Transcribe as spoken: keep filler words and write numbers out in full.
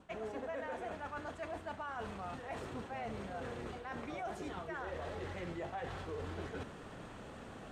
Eccoci bella la sera quando c'è questa palma, è stupenda, la biocittà. È in viaggio.